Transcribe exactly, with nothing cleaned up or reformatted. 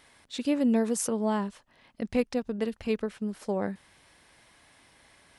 She gave a nervous little laugh and picked up a bit of paper from the floor.